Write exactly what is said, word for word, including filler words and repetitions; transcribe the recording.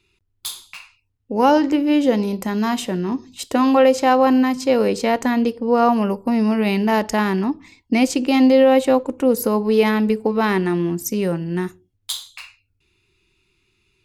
World Vision International kitongole kya bwannakyewa ekyatandikibwawo mu lukumi mu lwenda ataano n'ekigendererwa ky'okutuusa obuyambi ku baana mu nsi yonna.